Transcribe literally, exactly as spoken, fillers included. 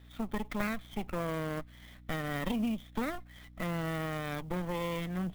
super classico, eh, rivisto, eh, dove non